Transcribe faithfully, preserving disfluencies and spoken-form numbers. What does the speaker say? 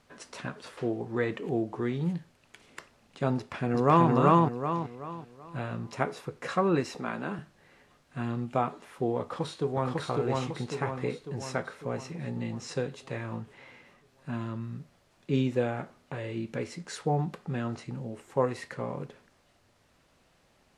It's tapped for red or green. Jund's Panorama, Panorama um, taps for colourless mana, um, but for a cost of one colourless you can tap it and sacrifice it and then search down um, either a basic swamp, mountain or forest card.